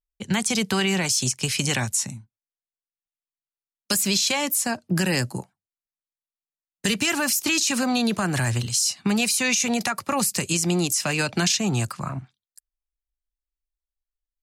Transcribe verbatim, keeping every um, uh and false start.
на территории Российской Федерации. Посвящается Грегу. При первой встрече вы мне не понравились. Мне все еще не так просто изменить свое отношение к вам.